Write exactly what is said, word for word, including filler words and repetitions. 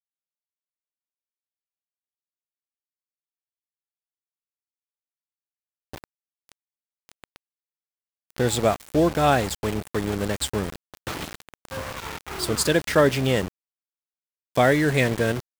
There's about four guys waiting for you in the next room. So instead of charging in, fire your handgun